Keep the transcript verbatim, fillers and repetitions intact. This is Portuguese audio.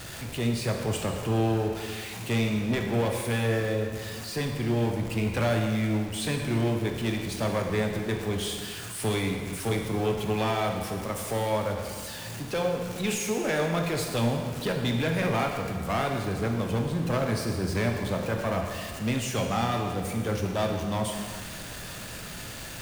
quem se apostatou, quem negou a fé, sempre houve quem traiu, sempre houve aquele que estava dentro e depois foi, foi para o outro lado, foi para fora. Então, isso é uma questão que a Bíblia relata, tem vários exemplos, nós vamos entrar nesses exemplos até para mencioná-los, a fim de ajudar os nossos